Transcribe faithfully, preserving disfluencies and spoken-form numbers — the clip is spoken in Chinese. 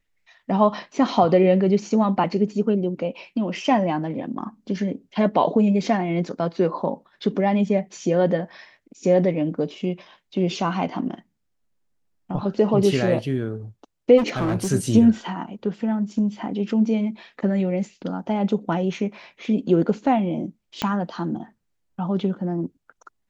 然后像好的人格就希望把这个机会留给那种善良的人嘛，就是他要保护那些善良的人走到最后，就不让那些邪恶的邪恶的人格去就是杀害他们。然后哇，最后听起来就是就非还蛮常就是刺激的。精彩，就非常精彩。这中间可能有人死了，大家就怀疑是是有一个犯人杀了他们，然后就是可能